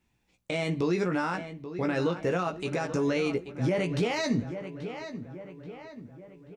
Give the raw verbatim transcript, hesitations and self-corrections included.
And believe it or not, when I looked it up, it got delayed yet again. Yet again. Yet again. Yet again.